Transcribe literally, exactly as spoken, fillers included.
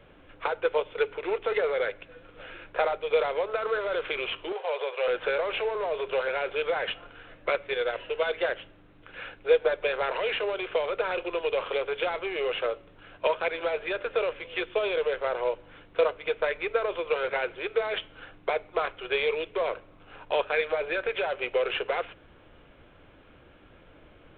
حد فاصله پلور تا گذرک، تردد روان در محور فیروزکوه، آزاد راه تهران شمال و آزاد راه قزوین رشت، مسیر رفت و برگشت. ضمن محورهای شمالی فاقد هر گونه مداخلات جوی میباشند. آخرین وضعیت ترافیکی سایر محورها: ترافیک سنگین در آزاد راه قزوین رشت، بعد محدوده رودبار. آخرین وضعیت جوی: بارش برف